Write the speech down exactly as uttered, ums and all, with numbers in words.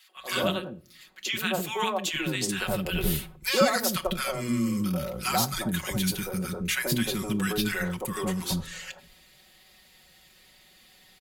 But you've had four opportunities to have a bit of... Yeah, I got stopped um, last night coming just to the train station on the bridge there up the road from us.